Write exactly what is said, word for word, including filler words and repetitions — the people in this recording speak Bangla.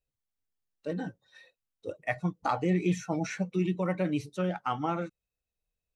তাই না? তো এখন তাদের এই সমস্যা তৈরি করাটা নিশ্চয়ই আমার